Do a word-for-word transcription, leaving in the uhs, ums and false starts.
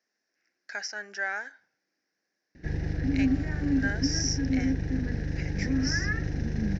Cassandra, Agnes, and Patrice.